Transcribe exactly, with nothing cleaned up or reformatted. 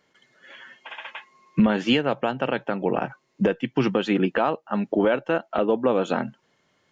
Masia de planta rectangular, de tipus basilical amb coberta a doble vessant.